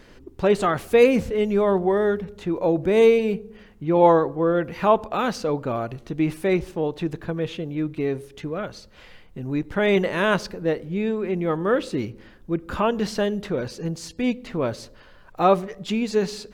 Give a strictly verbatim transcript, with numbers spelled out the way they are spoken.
place our faith in your word, to obey your word. Help us, O God, to be faithful to the commission you give to us. And we pray and ask that you, in your mercy, would condescend to us and speak to us of Jesus